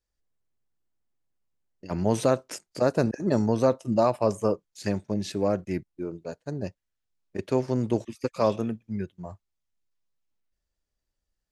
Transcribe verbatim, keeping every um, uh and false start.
Ya Mozart zaten dedim ya, Mozart'ın daha fazla senfonisi var diye biliyorum zaten de. Beethoven'ın dokuzda kaldığını bilmiyordum ha.